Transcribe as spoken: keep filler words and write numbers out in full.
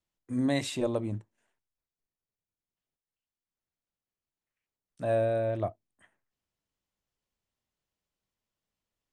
ماشي يلا بينا. آه لا.